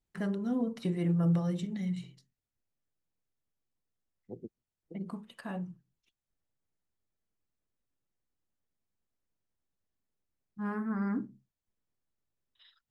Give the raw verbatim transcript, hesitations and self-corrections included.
ficando na outra e vira uma bola de neve. Bem complicado. Uhum.